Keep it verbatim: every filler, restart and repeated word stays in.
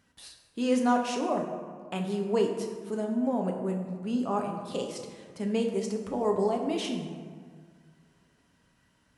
He is not sure, and he waits for the moment when we are encased to make this deplorable admission.